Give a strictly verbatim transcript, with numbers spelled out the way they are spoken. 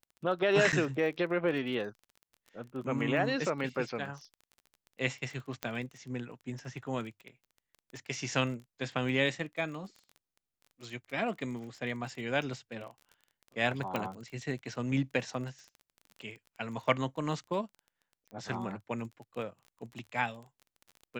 No, ¿qué harías tú? ¿Qué, qué preferirías? ¿A tus familiares mm, o a mil personas? Está, es que sí, justamente si me lo pienso así como de que es que si son tus familiares cercanos, pues yo claro que me gustaría más ayudarlos, pero quedarme Ajá. con la conciencia de que son mil personas que a lo mejor no conozco, pues me lo pone un poco complicado.